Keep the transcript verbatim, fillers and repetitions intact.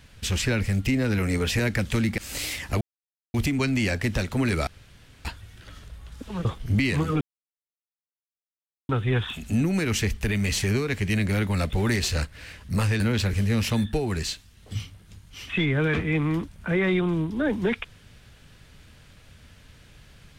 Social Argentina de la Universidad Católica. Agustín, buen día, ¿qué tal? ¿Cómo le va? Bueno, bien. Bueno, buenos días. Números estremecedores que tienen que ver con la pobreza. Más de nueve argentinos son pobres. Sí, a ver, eh, ahí hay un... No, no es que